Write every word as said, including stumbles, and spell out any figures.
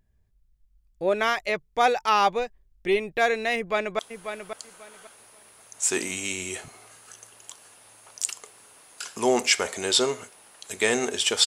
ओना एप्पल आब प्रिंटर नहि बनबैत अछि। The launch mechanism again is just